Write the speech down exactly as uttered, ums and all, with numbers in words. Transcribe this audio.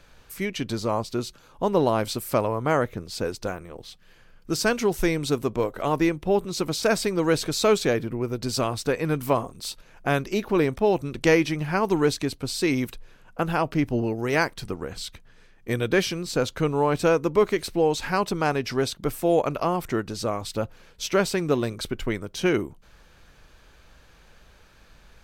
future disasters on the lives of fellow Americans, says Daniels. The central themes of the book are the importance of assessing the risk associated with a disaster in advance, and equally important, gauging how the risk is perceived and how people will react to the risk. In addition, says Kunreuter, the book explores how to manage risk before and after a disaster, stressing the links between the two.